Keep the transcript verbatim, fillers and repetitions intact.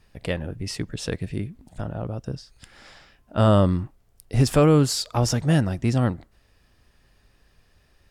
again, it would be super sick if he found out about this. Um, his photos, I was like, man, like these aren't